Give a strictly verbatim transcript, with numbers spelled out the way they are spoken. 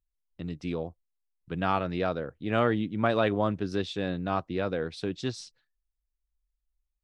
in a deal, but not on the other, you know, or you, you might like one position and not the other. So it's just,